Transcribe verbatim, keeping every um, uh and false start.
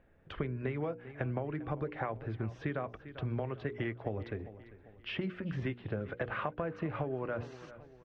between NIWA and Māori Public Health has been set up to monitor air quality. Chief Executive at Hapaete Hauora